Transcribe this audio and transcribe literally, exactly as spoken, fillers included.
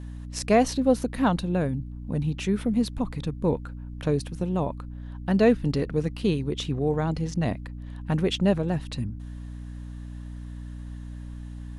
Scarcely was the Count alone when he drew from his pocket a book closed with a lock, and opened it with a key which he wore round his neck, and which never left him.